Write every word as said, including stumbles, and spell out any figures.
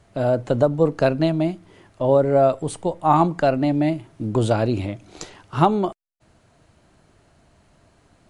तदब्बुर करने में और उसको आम करने में गुजारी है। हम